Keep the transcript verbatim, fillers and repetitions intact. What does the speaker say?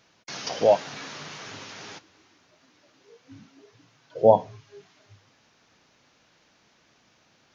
trois, trois.